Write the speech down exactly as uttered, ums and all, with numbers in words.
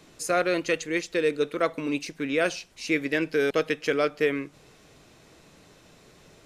Sară în ceea ce privește legătura cu municipiul Iași și, evident, toate celelalte